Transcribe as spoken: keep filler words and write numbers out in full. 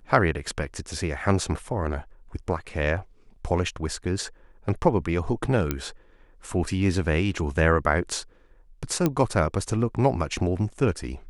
Harry had expected to see a handsome foreigner with black hair, polished whiskers, and probably a hook nose, forty years of age or thereabouts, but so got up as to look not much more than thirty.